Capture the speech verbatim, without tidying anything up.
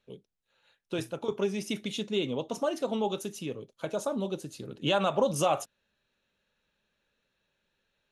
То есть такое произвести впечатление. Вот посмотрите, как он много цитирует. Хотя сам много цитирует. Я, наоборот, за